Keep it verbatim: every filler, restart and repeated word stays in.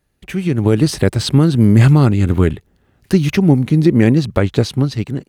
چھ ینہٕ وٲلس ریتس منٛز مہمان ینہٕ وٲلۍ، تہٕ یہ چھ ممکن ز میٲنس بجٹس منٛز ہیٚکہ نہٕ